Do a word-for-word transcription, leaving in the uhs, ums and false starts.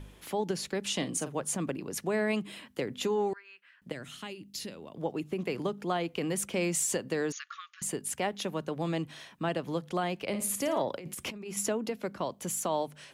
full descriptions of what somebody was wearing, their jewelry, their height, what we think they looked like. In this case, there's a composite sketch of what the woman might have looked like. And still, it can be so difficult to solve